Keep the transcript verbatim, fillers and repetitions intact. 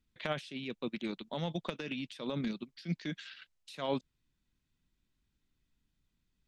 her şeyi yapabiliyordum. Ama bu kadar iyi çalamıyordum. Çünkü çal